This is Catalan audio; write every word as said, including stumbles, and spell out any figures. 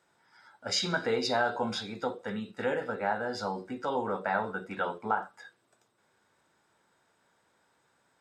Així mateix ha aconseguit obtenir tres vegades el títol europeu de tir al plat.